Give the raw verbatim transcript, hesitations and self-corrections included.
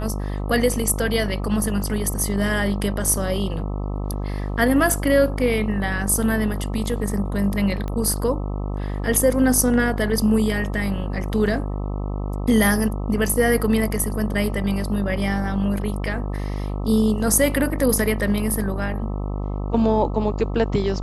cuál es la historia de cómo se construye esta ciudad y qué pasó ahí, ¿no? Además, creo que en la zona de Machu Picchu, que se encuentra en el Cusco, al ser una zona tal vez muy alta en altura, la diversidad de comida que se encuentra ahí también es muy variada, muy rica. Y no sé, creo que te gustaría también ese lugar. ¿Cómo, cómo qué platillos